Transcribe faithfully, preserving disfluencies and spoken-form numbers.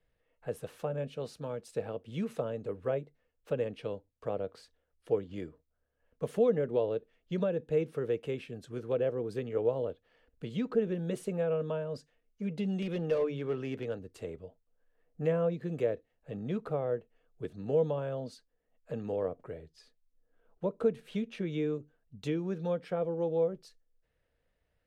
has the financial smarts to help you find the right financial products for you. Before NerdWallet, you might have paid for vacations with whatever was in your wallet, but you could have been missing out on miles you didn't even know you were leaving on the table. Now you can get a new card with more miles and more upgrades. What could future you do with more travel rewards?